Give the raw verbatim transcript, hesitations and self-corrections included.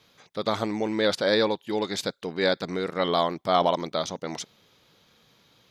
Totahan mun mielestä ei ollut julkistettu vielä, että Myrrällä on päävalmentajasopimus